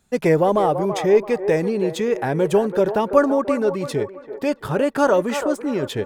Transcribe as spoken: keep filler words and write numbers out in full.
મને કહેવામાં આવ્યું છે કે તેની નીચે એમેઝોન કરતાં પણ મોટી નદી છે. તે ખરેખર અવિશ્વસનીય છે!